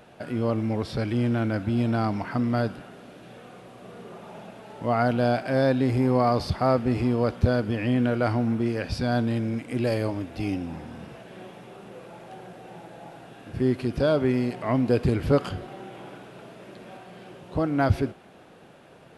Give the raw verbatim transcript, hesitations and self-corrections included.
أيها المرسلين نبينا محمد وعلى آله وأصحابه والتابعين لهم بإحسان إلى يوم الدين. في كتاب عمدة الفقه كنا في